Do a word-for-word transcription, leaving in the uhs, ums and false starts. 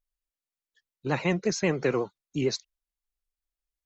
La gente se enteró y